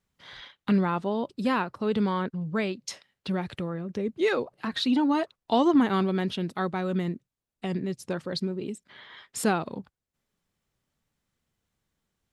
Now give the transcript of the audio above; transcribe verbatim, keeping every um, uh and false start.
Unravel, yeah, Chloe Damon, great directorial debut. Actually, you know what? All of my honorable mentions are by women, and it's their first movies. So